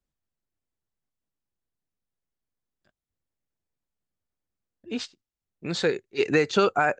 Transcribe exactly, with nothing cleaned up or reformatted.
Ish, no sé, eh, de hecho, ah,